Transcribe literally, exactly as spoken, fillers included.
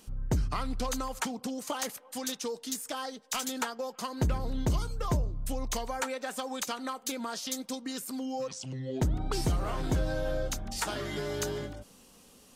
And turn off two two five, fully choky sky, and in a go come down, come down. Full coverage, so we turn up the machine to be smooth. Smooth. Surrounded, silent.